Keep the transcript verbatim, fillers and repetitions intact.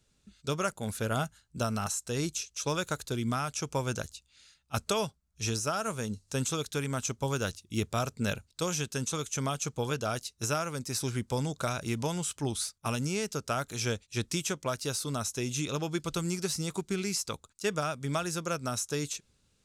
Dobrá konfera dá na stage človeka, ktorý má čo povedať. A to, že zároveň ten človek, ktorý má čo povedať, je partner. To, že ten človek, čo má čo povedať, zároveň tie služby ponúka, je bonus plus. Ale nie je to tak, že, že tí, čo platia, sú na stage, lebo by potom nikto si nekúpil lístok. Teba by mali zobrať na stage